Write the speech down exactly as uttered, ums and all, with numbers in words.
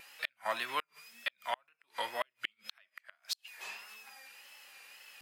in Hollywood in order to avoid being typecast.